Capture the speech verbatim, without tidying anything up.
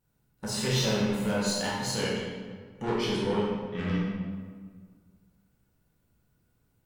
As Fish said in the first episode, butcher's blood. Mm-hmm.